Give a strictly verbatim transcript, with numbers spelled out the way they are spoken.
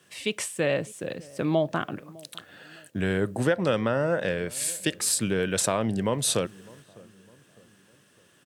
fixe ce, ce montant-là? Le gouvernement euh, fixe le, le salaire minimum seul.